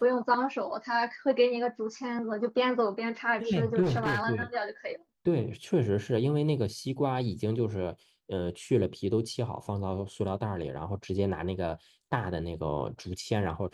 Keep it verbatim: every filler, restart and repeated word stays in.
不用脏手，他会给你一个竹签子，就边走边插着吃，就吃完了扔掉就可以了。对，确实是因为那个西瓜已经就是呃去了皮都切好，放到塑料袋里，然后直接拿那个大的那个竹签，然后